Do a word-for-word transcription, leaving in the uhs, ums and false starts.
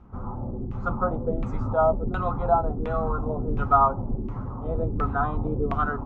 some pretty fancy stuff, and then we'll get on a hill and we'll hit about anything from ninety to one hundred